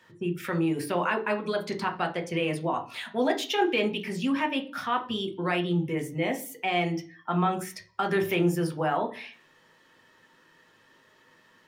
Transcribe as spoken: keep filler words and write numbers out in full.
from you. So I, I would love to talk about that today as well. Well, let's jump in because you have a copywriting business and amongst other things as well.